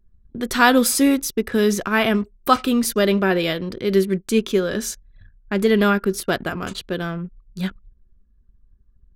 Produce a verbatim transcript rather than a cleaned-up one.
The title suits because I am fucking sweating by the end. It is ridiculous. I didn't know I could sweat that much, but um, yeah.